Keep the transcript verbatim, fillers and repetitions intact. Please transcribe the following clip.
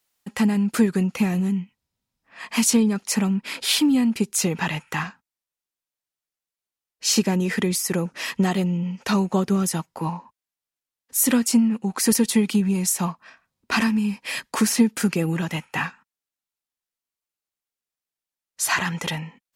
나타난 붉은 태양은 해질녘처럼 희미한 빛을 발했다. 시간이 흐를수록 날은 더욱 어두워졌고 쓰러진 옥수수 줄기 위에서 바람이 구슬프게 울어댔다. 사람들은